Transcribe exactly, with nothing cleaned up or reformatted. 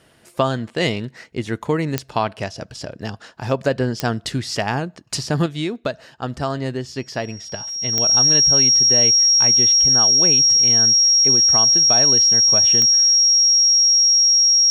fun thing is recording this podcast episode. Now, I hope that doesn't sound too sad to some of you, but I'm telling you, this is exciting stuff. And what I'm going to tell you today, I just cannot wait. And it was prompted by a listener question.